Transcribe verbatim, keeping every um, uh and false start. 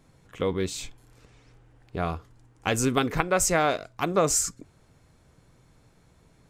glaube ich. Ja. Also man kann das ja anders